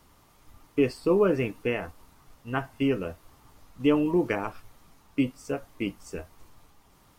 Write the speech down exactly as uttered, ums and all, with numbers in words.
Pessoas em pé na fila de um lugar Pizza Pizza.